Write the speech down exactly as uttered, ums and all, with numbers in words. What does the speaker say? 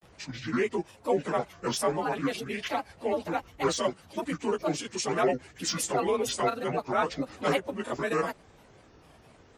direito contra esta nova linha jurídica, contra essa ruptura constitucional que se instalou no Estado Democrático da República Federal.